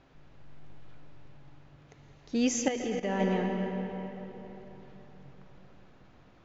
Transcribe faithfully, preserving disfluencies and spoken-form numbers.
киса и даня